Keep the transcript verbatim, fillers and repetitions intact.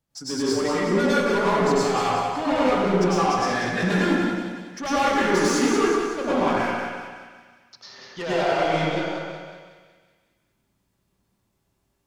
So this morning, we're going to go on the top, go on the top ten, and then drive your receiver. Come on. Yeah, I mean,